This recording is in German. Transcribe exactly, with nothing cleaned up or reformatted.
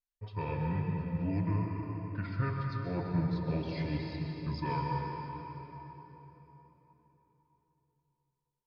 wurde Geschäftsordnungsausschuss gesagt.